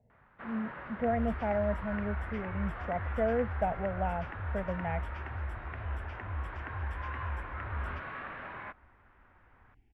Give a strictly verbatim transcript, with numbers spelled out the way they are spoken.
during the Saturn return, you're creating structures that will last for the next